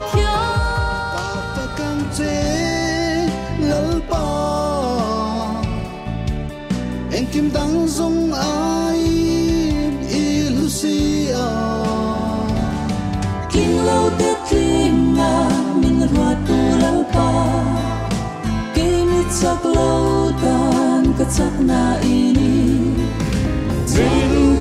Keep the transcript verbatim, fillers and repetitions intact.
Kim dang zong ai ilusia King lo te tlim na min ruat tu lau pa Ke mit sak lo tan ka chak na ini